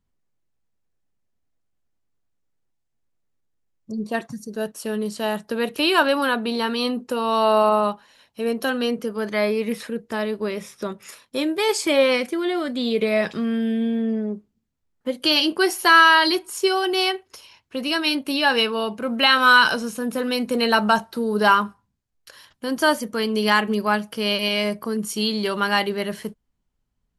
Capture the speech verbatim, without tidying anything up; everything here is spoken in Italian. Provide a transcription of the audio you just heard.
In certe situazioni, certo, perché io avevo un abbigliamento eventualmente potrei risfruttare questo. E invece ti volevo dire, mh, perché in questa lezione praticamente io avevo problema sostanzialmente nella battuta. Non so se puoi indicarmi qualche consiglio, magari per effettuare.